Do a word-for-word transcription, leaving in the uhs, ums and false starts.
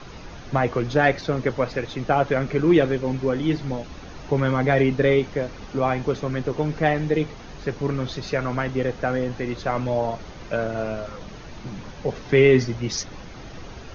Michael Jackson, che può essere citato, e anche lui aveva un dualismo come magari Drake lo ha in questo momento con Kendrick, seppur non si siano mai direttamente, diciamo, eh, offesi, dis-